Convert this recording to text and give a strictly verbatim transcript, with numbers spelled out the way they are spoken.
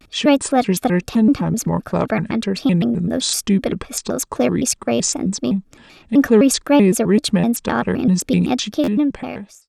She writes letters that are ten times more clever and entertaining than those stupid epistles Clarice Gray sends me. And Clarice Gray is a rich man's daughter and is being educated in Paris.